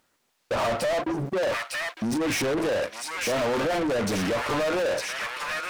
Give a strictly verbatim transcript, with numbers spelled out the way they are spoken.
Hata bizde. Bize şöyle, ben oradan geldim, yapıları